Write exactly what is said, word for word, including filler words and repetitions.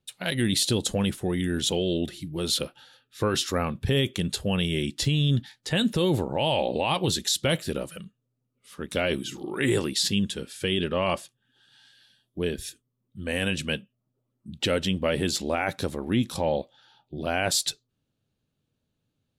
Swaggerty's still twenty-four years old. He was a first round pick in twenty eighteen, tenth overall. A lot was expected of him for a guy who's really seemed to have faded off with management, judging by his lack of a recall last